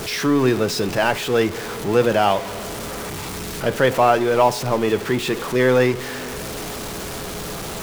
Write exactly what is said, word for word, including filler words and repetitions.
truly listen, to actually live it out. I pray, Father, you would also help me to preach it clearly